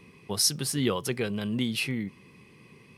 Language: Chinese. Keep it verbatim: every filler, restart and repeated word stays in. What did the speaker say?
我是不是有这个能力去